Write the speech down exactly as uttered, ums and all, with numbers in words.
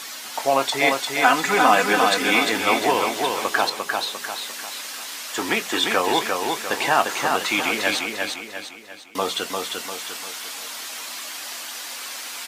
quality, quality and reliability in the world for customers. To meet this goal, the cab from the T D S most most most most